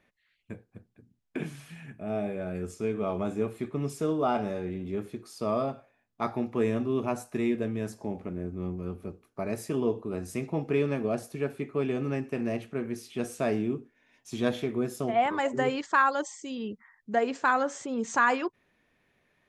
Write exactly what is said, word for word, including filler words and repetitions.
Ai, ai, eu sou igual, mas eu fico no celular, né? Hoje em dia eu fico só acompanhando o rastreio das minhas compras, né? No- eu- Parece louco, né? Sem comprei o negócio, tu já fica olhando na internet pra ver se já saiu, se já chegou em São É, mas Paulo. daí fala assim, daí fala assim, saiu